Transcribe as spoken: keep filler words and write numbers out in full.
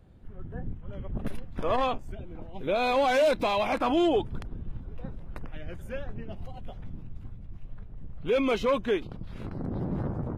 خلاص لا اوعى يقطع وحياة ابوك هيهزقني لو قطع. لما شوكي